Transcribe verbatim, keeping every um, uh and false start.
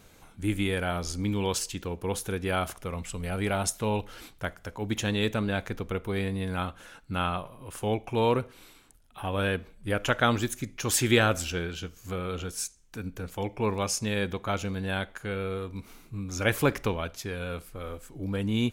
vyviera z minulosti toho prostredia, v ktorom som ja vyrástol, tak, tak obyčajne je tam nejaké to prepojenie na, na folklór, ale ja čakám vždy čosi viac, že, že, v, že ten, ten folklór vlastne dokážeme nejak zreflektovať v, v umení.